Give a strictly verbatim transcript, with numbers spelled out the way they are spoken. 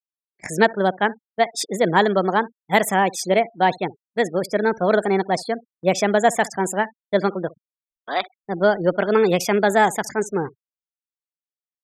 xizmat qilayotgan va ish izi ma'lum bo'lmagan har soha kishilari bor ekan. Biz bu ishlarning to'g'riligini aniqlash uchun Yakshanbozor soqchixonasiga telefon qildik. Bu yo'pirg'ining Yakshanbozor soqchixonasimi?